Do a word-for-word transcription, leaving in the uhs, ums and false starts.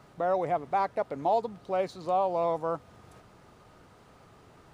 barrel. We have it backed up in multiple places all over.